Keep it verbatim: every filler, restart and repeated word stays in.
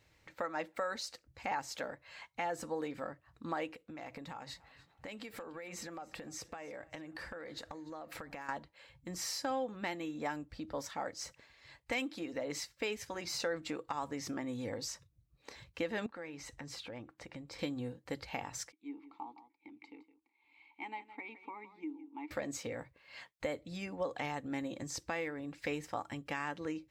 for my first pastor as a believer, Mike McIntosh. Thank you for raising him up to inspire and encourage a love for God in so many young people's hearts. Thank you that he's faithfully served you all these many years. Give him grace and strength to continue the task you've called him to. And I pray for you, my friends here, that you will add many inspiring, faithful, and godly